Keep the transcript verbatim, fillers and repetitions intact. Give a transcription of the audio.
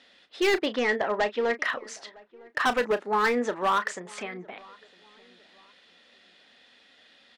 Here began the irregular coast, covered with lines of rocks and sandbanks.